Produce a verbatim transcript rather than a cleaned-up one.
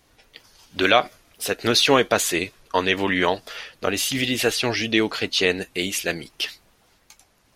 De là, cette notion est passée, en évoluant, dans les civilisations judéo-chrétiennes et islamiques.